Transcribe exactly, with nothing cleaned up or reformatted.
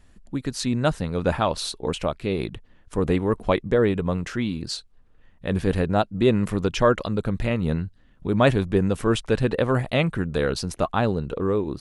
We could see nothing of the house or stockade, for they were quite buried among trees, and if it had not been for the chart on the companion, we might have been the first that had ever anchored there since the island arose.